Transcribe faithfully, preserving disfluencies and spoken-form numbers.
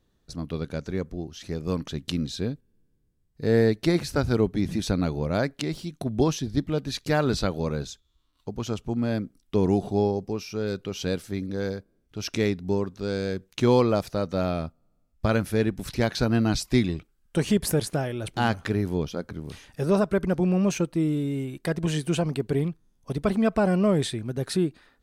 από το δεκατρία που σχεδόν ξεκίνησε, ε, και έχει σταθεροποιηθεί σαν αγορά και έχει κουμπώσει δίπλα της και άλλες αγορές, όπως ας πούμε το ρούχο, όπως ε, το surfing, ε, το skateboard ε, και όλα αυτά τα παρεμφέρει που φτιάξαν ένα στυλ. Το hipster style, ας πούμε. Ακριβώς, ακριβώς. Εδώ θα πρέπει να πούμε όμως ότι κάτι που συζητούσαμε και πριν, ότι υπάρχει μια παρανόηση μεταξύ